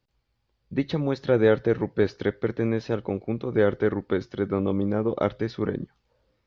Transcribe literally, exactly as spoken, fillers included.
Dicha muestra de arte rupestre pertenece al conjunto de arte rupestre denominado arte sureño.